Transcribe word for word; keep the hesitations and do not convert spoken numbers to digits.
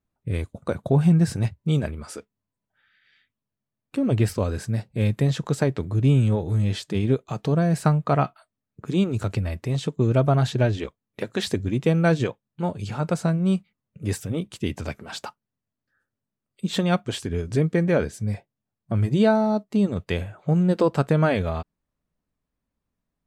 えー、今回は後編ですね、になります。今日のゲストはですね、えー、転職サイトグリーンを運営しているアトラエさんから、グリーンにかけない転職裏話ラジオ、略してグリテンラジオの伊畑さんにゲストに来ていただきました。一緒にアップしている前編ではですね、メディアっていうのって本音と建前が